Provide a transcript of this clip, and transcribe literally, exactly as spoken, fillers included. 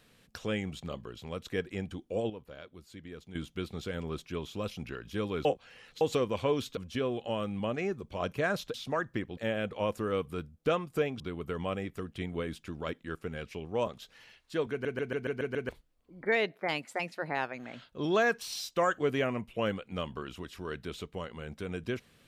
claims numbers. And let's get into all of that with C B S News business analyst Jill Schlesinger. Jill is also the host of Jill on Money, the podcast, Smart People, and author of The Dumb Things to Do with Their Money, thirteen Ways to Right Your Financial Wrongs. Jill, good. good, good, good, good, good, good. Good, thanks. Thanks for having me. Let's start with the unemployment numbers, which were a disappointment. In addition